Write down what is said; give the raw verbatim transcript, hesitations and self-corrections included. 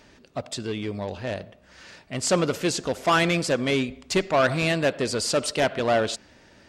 up to the humeral head. And some of the physical findings that may tip our hand that there's a subscapularis